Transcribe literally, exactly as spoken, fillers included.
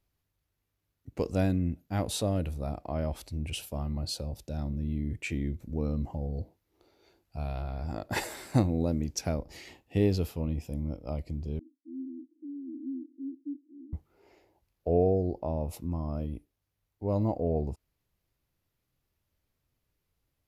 But then outside of that, I often just find myself down the YouTube wormhole. Uh, let me tell, here's a funny thing that I can do. All of my, well, not all of,